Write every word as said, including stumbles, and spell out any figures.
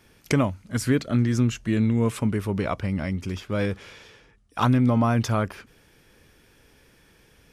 Genau, es wird an diesem Spiel nur vom B V B abhängen eigentlich, weil an einem normalen Tag